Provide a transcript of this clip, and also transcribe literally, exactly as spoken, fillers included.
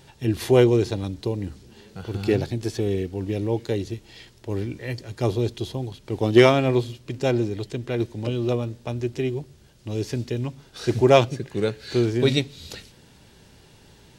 el fuego de San Antonio, Ajá. porque la gente se volvía loca y se, por el, a causa de estos hongos. Pero cuando llegaban a los hospitales de los templarios, como ellos daban pan de trigo, no de centeno, se curaban. se curaban. Entonces, Oye,